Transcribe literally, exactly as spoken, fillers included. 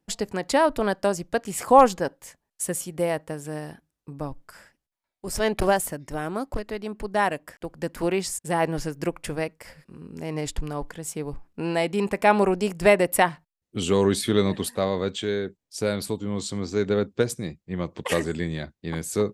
Още в началото на този път изхождат с идеята за Бог. Освен това са двама, което е един подарък. Тук да твориш заедно с друг човек не е нещо много красиво. На един така му родих две деца. Жоро и Свиленото става вече седемстотин осемдесет и девет песни имат по тази линия. И не са